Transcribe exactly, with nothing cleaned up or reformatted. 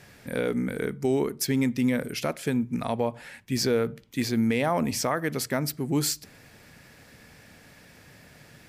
ähm, wo zwingend Dinge stattfinden. Aber diese, diese Mehr, und ich sage das ganz bewusst,